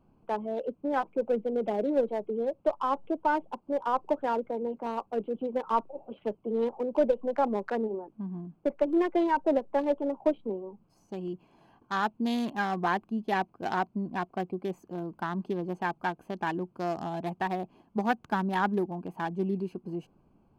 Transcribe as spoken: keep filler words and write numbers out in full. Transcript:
है, इतनी आपके ऊपर ज़िम्मेदारी हो जाती है, तो आपके पास अपने आप को ख़्याल करने का और जो चीज़ें आपको खुश रखती हैं, उनको देखने का मौका नहीं मिलता। हुँ, हुँ। तो कहीं न कहीं आपको लगता है कि मैं खुश नहीं हूँ। सही। आपने अ, बात की कि आप आप आपका क्योंकि इस अ, काम की वज़ह से आपका अक्सर ताल्लुक अ, रहता है बहुत कामयाब लोगों के साथ जो लीडरशिप पोज़ीशन